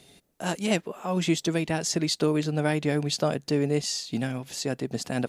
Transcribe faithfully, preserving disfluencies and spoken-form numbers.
Uh, yeah, I always used to read out silly stories on the radio, and we started doing this. You know, obviously I did my stand-up